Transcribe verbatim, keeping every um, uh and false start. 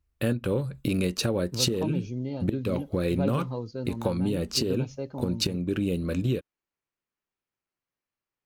ento ing'e chawa achiel bidok wa inot ikomi achiel kon chieng' birieny maliet.